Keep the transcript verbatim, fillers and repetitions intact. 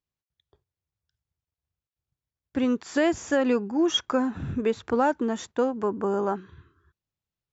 принцесса лягушка бесплатно чтобы было